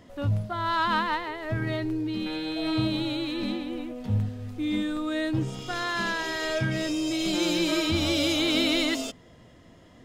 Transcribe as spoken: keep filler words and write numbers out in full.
The fire in me, you inspire in me.